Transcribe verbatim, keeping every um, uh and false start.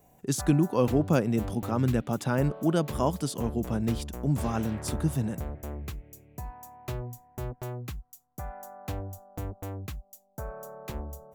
Ist genug Europa in den Programmen der Parteien oder braucht es Europa nicht, um Wahlen zu gewinnen?